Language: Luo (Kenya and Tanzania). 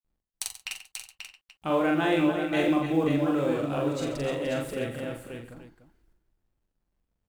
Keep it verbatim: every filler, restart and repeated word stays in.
Aora Nile en mabor moloyo aoche te e Afrika.